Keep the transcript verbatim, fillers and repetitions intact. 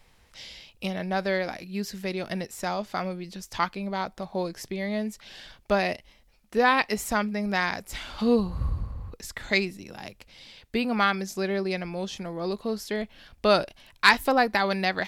and another like YouTube video in itself. I'm going to be just talking about the whole experience, but that is something that, oh, it's crazy. Like, being a mom is literally an emotional roller coaster, but I feel like that would never